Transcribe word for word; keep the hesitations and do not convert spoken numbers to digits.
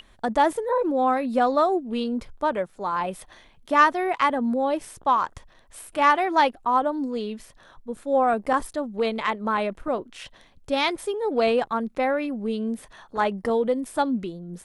A dozen or more yellow-winged butterflies gather at a moist spot, scatter like autumn leaves before a gust of wind at my approach, dancing away on fairy wings like golden sunbeams.